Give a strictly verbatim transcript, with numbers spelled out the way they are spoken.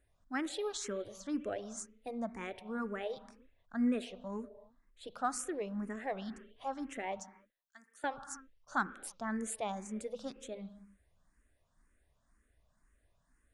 When she was sure the three boys in the bed were awake and miserable, she crossed the room with a hurried, heavy tread and clumped, clumped down the stairs into the kitchen.